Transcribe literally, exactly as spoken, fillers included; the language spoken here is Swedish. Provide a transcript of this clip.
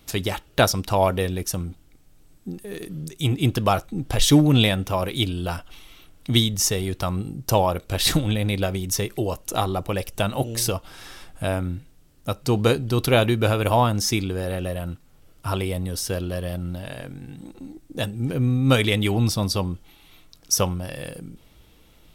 för hjärta som tar det liksom in, inte bara personligen tar illa vid sig utan tar personligen illa vid sig åt alla på läktaren också. Mm. Um, att då, då tror jag du behöver ha en Silver eller en Hallenius eller en, en möjligen Jonsson som, som